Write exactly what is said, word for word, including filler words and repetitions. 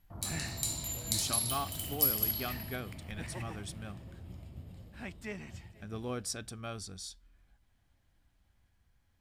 You shall not boil a young goat in its mother's milk. I did it. And the Lord said to Moses,